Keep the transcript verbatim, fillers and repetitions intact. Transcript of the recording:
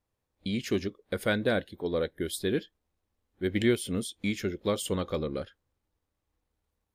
iyi çocuk, efendi erkek olarak gösterir ve biliyorsunuz iyi çocuklar sona kalırlar.